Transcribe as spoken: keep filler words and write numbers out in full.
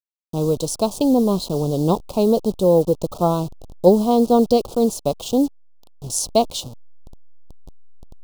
They were discussing the matter when a knock came at the door with the cry, "All hands on deck for inspection." Inspection.